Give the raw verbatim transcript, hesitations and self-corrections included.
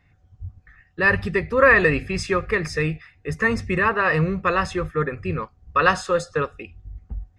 La arquitectura del edificio Kelsey está inspirada en un palacio florentino, Palazzo Strozzi.